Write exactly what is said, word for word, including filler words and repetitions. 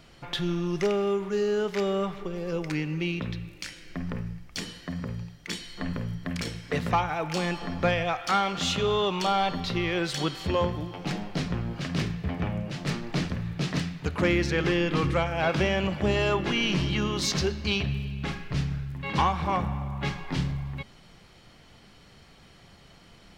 To the river where we meet. If I went there, I'm sure my tears would flow. The crazy little drive-in where we used to eat. Uh-huh.